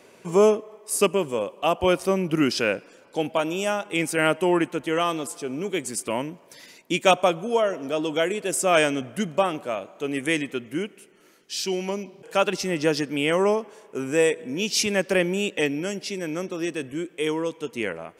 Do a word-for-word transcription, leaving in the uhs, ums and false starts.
V S P V, apo e thënë ndryshe, kompania e inceneratorit të Tiranës që nuk ekziston, i ka paguar nga llogaritë e saj në dy banka të nivelit të dytë shumën katërqind e gjashtëdhjetë mijë euro dhe njëqind e tre mijë e nëntëqind e nëntëdhjetë e dy euro të tjera.